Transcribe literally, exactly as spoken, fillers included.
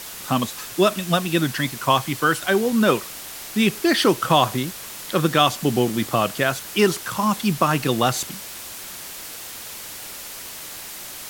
Thomas, let me let me get a drink of coffee first. I will note, the official coffee of the Gospel Boldly podcast is Coffee by Gillespie.